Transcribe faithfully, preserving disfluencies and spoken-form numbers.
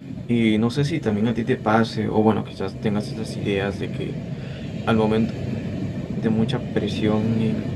Y no sé si también a ti te pase, o bueno, quizás tengas esas ideas de que al momento de mucha presión en